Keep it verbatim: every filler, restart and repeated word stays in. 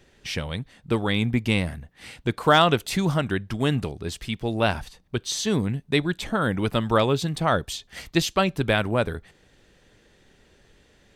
showing the rain began. The crowd of two hundred dwindled as people left, but soon they returned with umbrellas and tarps. Despite the bad weather,